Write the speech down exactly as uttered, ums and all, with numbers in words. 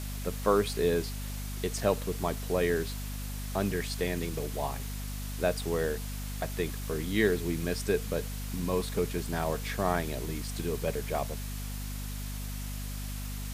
The first is it's helped with my players understanding the why. That's where I think for years we missed it, but most coaches now are trying at least to do a better job of it.